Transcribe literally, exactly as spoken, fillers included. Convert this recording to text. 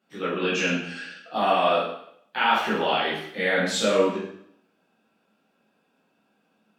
particular religion, uh, afterlife. And so the